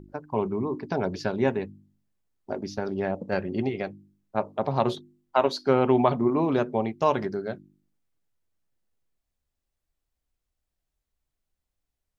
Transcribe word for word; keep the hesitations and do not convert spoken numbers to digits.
Kan kalau dulu kita nggak bisa lihat ya, nggak bisa lihat dari ini kan. A- Apa harus harus ke rumah dulu lihat monitor gitu kan?